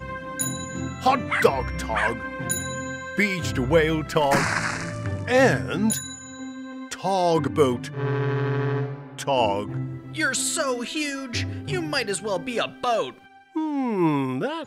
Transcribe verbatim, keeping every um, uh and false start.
Hot dog Tog, Beached Whale Tog, and Togboat Tog. You're so huge, you might as well be a boat. Hmm, that